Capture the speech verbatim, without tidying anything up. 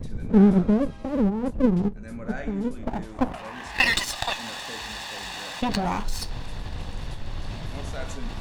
to the next one. And then what I usually do is end the stage and take the stage right. Once that's in